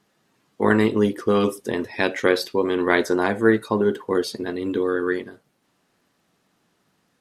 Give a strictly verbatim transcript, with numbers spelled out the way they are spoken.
Ornately clothed and hat-dressed woman rides an ivory colored horse in an indoor arena.